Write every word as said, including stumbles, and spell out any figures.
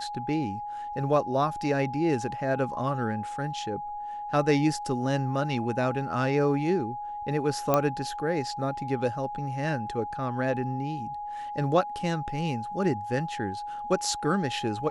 to be, and what lofty ideas it had of honor and friendship, how they used to lend money without an I O U, and it was thought a disgrace not to give a helping hand to a comrade in need. And what campaigns, what adventures, what skirmishes, what